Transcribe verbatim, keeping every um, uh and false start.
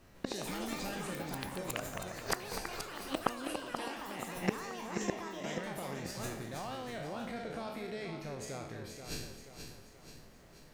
One cup of coffee a day, he tells doctors.